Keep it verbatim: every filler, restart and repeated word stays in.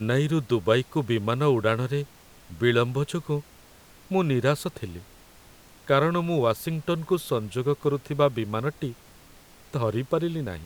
ଚେନ୍ନାଇରୁ ଦୁବାଇକୁ ବିମାନ ଉଡ଼ାଣରେ ବିଳମ୍ବ ଯୋଗୁଁ ମୁଁ ନିରାଶ ଥିଲି, କାରଣ ମୁଁ ୱାଶିଂଟନ୍‌କୁ ସଂଯୋଗ କରୁଥିବା ବିମାନଟି ଧରିପାରିଲି ନାହିଁ।